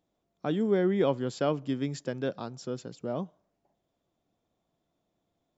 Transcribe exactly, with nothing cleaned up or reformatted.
Are you wary of yourself giving standard answers as well